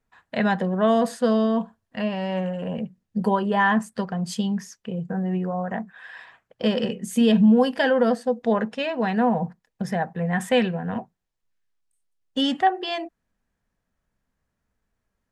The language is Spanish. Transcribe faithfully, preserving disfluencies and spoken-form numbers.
eh, Mato Grosso, eh, Goiás, Tocantins, que es donde vivo ahora. Eh, sí, es muy caluroso porque, bueno, o sea, plena selva, ¿no? Y también,